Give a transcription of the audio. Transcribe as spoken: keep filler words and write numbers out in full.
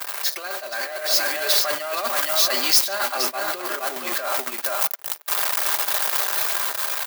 Esclata la Guerra Civil Espanyola, s'allista al bàndol republicà.